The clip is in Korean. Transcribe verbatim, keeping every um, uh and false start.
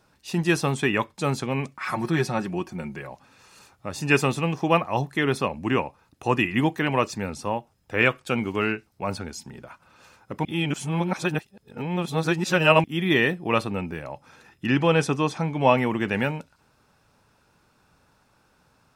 신지혜 선수의 역전승은 아무도 예상하지 못했는데요. 신지혜 선수는 후반 아홉 개 홀에서 무려 버디 일곱 개를 몰아치면서 대역전극을 완성했습니다. 이 선수는 일 위에 올라섰는데요. 일 번에서도 상금왕에 오르게 되면